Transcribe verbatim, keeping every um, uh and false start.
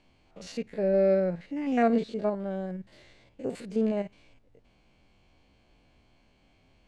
Als ik, uh, nou ja, dat je dan uh, heel veel dingen